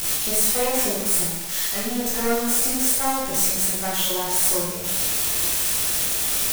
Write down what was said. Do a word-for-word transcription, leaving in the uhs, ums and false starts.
Displacer se, a minha carne se instala sem se abaixar a folha.